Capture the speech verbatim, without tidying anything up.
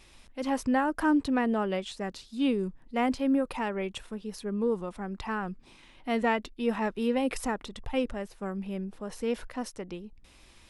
It has now come to my knowledge that you lent him your carriage for his removal from town, and that you have even accepted papers from him for safe custody.